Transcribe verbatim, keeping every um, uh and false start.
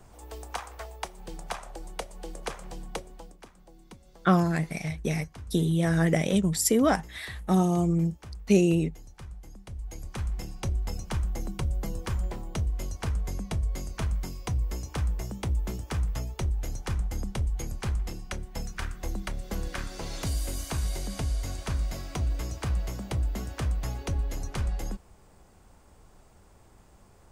Ờ, dạ, dạ, chị, ờ, đợi em một xíu ạ. Ờm, thì